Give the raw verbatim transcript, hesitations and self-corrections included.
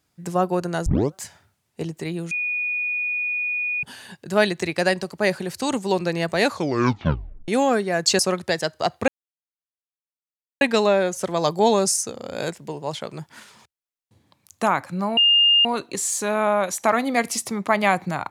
Два года назад, или три уже. Два или три, когда они только поехали в тур, в Лондоне я поехала. Ё, я че сорок пять от, отпрыгала, сорвала голос. Это было волшебно. Так, ну, с сторонними артистами понятно.